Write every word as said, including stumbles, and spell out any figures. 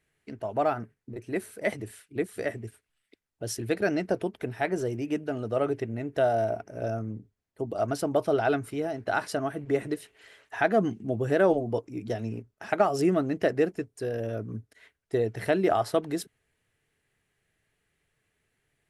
انت عباره عن بتلف احدف لف احدف. بس الفكره ان انت تتقن حاجه زي دي جدا لدرجه ان انت أم، تبقى مثلا بطل العالم فيها، انت احسن واحد بيحدف. حاجه مبهره وب... يعني حاجه عظيمه ان انت قدرت ت... ت- تخلي اعصاب جسمك